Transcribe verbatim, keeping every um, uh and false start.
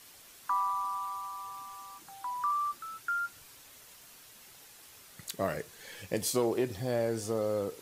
All right. And so it has uh,